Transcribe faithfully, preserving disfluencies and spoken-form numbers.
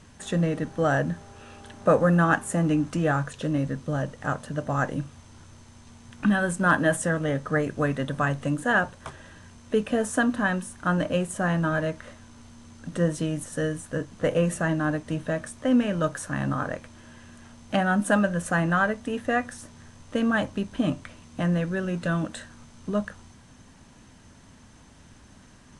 oxygenated blood, but we're not sending deoxygenated blood out to the body. Now, this is not necessarily a great way to divide things up, because sometimes on the acyanotic diseases, the, the acyanotic defects, they may look cyanotic. And on some of the cyanotic defects, they might be pink, and they really don't look